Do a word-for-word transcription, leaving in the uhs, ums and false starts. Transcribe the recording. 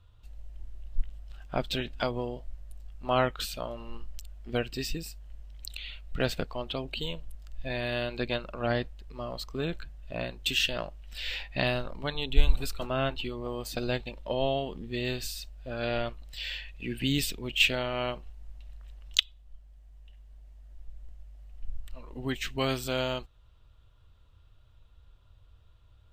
After it, I will mark some vertices, press the Control key, and again right mouse click and to channel. And when you're doing this command, you will selecting all these uh, U Vs which are which was uh,